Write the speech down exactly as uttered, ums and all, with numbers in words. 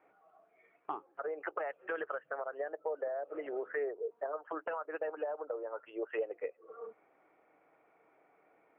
അത് എനിക്കിപ്പോ ഏറ്റവും വലിയ പ്രശ്നം പറഞ്ഞാൽ ഞാനിപ്പോ ലാബിൽ യൂസ് ചെയ്ത് ഞങ്ങൾ ഫുൾ ടൈം അധിക ടൈം ലാബ് ഉണ്ടാവും ഞങ്ങൾക്ക് യൂസ് ചെയ്യാനൊക്കെ.